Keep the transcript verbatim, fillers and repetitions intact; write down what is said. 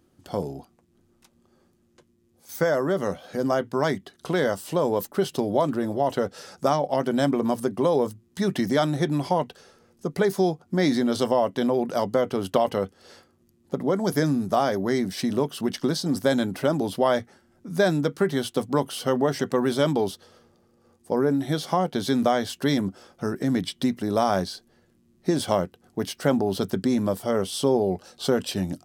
Poe. Fair river, in thy bright, clear flow of crystal wandering water, thou art an emblem of the glow of beauty, the unhidden heart, the playful maziness of art in old Alberto's daughter. But when within thy waves she looks, which glistens then and trembles, why, then the prettiest of brooks her worshipper resembles. For in his heart as in thy stream her image deeply lies, his heart which trembles at the beam of her soul-searching